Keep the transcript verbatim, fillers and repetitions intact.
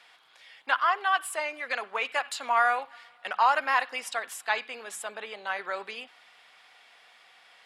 Now, I'm not saying you're going to wake up tomorrow and automatically start Skyping with somebody in Nairobi.